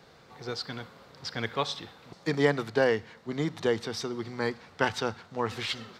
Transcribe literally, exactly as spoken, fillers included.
because that's going to that's going to cost you. In the end of the day, we need the data so that we can make better, more efficient